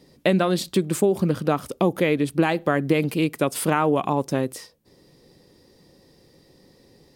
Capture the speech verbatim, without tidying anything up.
En dan is natuurlijk de volgende gedachte, oké, okay, dus blijkbaar denk ik dat vrouwen altijd